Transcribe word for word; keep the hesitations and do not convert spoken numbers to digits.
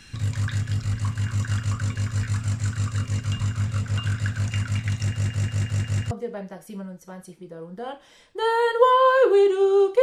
Kommt ihr beim Tag siebenundzwanzig wieder runter. Then why we do